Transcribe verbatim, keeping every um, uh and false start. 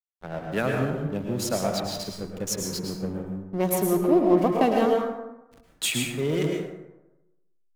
Voilà, bienvenue, bienvenue Sarah sur ce podcast Hello Snow Open. Merci beaucoup. Bonjour Fabien. Tu es